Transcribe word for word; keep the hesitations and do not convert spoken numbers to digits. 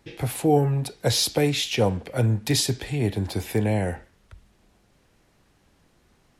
It performed a space jump and disappeared into thin air.